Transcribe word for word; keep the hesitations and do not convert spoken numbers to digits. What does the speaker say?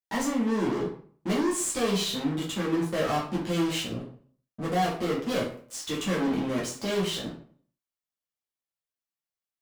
As a rule, men's station determines their occupation, without their gifts determining their station.